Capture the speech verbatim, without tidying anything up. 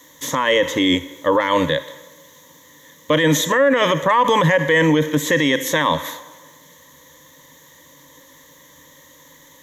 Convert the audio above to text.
society around it. But in Smyrna, the problem had been with the city itself.